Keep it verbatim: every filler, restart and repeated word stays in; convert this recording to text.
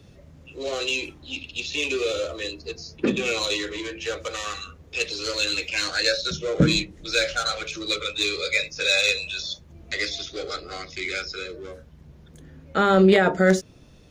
One, you, you, you seem to, uh, I mean, it's you've been doing it all year, but you've been jumping on pitches early in the count. I guess just what were you, was that kind of what you were looking to do again today? And just, I guess just what went wrong for you guys today as well? Um, yeah, personally,